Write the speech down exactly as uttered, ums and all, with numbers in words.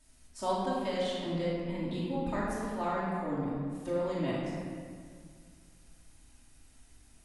Salt the fish and dip in equal parts of flour and cornmeal, thoroughly mix.